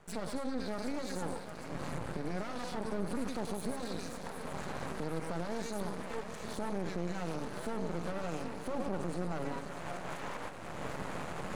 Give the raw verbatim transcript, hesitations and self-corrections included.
situaciones de riesgo generadas por conflictos sociales, pero para eso son entrenados, son preparados, son profesionales.